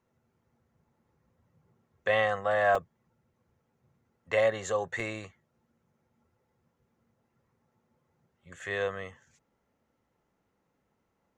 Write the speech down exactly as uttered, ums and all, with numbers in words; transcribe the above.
BandLab, Daddy's O P. You feel me?